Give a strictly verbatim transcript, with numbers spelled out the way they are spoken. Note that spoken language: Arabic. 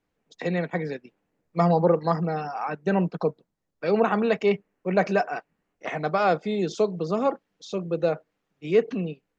مستحيل نعمل حاجه زي دي مهما مر مهما عدينا من تقدم. فيقوم راح عامل لك ايه؟ يقول لك لا، احنا بقى في ثقب ظهر، الثقب ده بيتني